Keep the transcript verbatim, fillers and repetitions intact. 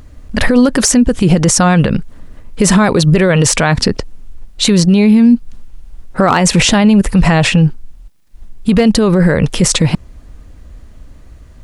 But her look of sympathy had disarmed him. His heart was bitter and distracted. She was near him. Her eyes were shining with compassion. He bent over her and kissed her hand.